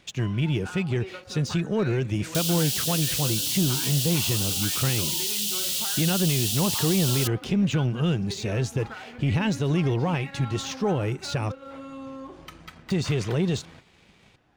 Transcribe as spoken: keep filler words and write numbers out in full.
media figure since he ordered the February twenty twenty-two invasion of Ukraine. In other news, North Korean leader Kim Jong-un says that he has the legal right to destroy South. This is his latest